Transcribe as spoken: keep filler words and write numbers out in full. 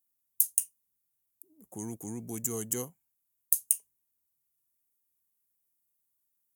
Kurukuru bojú ọjọ́.